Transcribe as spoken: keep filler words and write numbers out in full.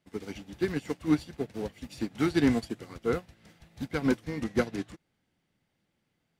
un peu de rigidité, mais surtout aussi pour pouvoir fixer deux éléments séparateurs qui permettront de garder tout